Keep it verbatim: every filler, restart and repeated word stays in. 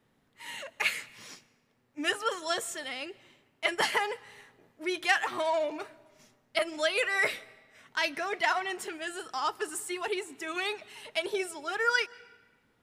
Miz was listening, and then we get home, and later I go down into Miz's office to see what he's doing, and he's literally